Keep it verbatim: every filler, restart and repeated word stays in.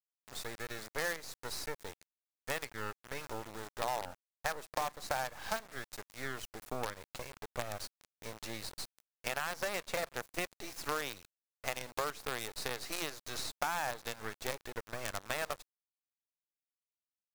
see, that is very specific, vinegar mingled with gall. That was prophesied hundreds of years before, and it came to pass in Jesus. In Isaiah chapter fifty-three, and in verse three, it says, he is despised and rejected of man, a man of